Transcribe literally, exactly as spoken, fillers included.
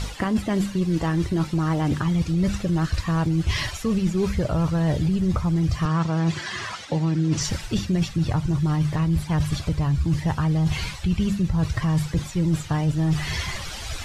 Ganz, ganz lieben Dank nochmal an alle, die mitgemacht haben, sowieso für eure lieben Kommentare. Und ich möchte mich auch nochmal ganz herzlich bedanken für alle, die diesen Podcast bzw.